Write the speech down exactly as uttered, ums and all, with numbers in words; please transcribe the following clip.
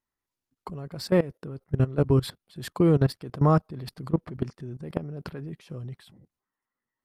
Kuna ka see ettevõtmine on lõbus, siis kujuneski temaatiliste grupipiltide tegemine traditsiooniks.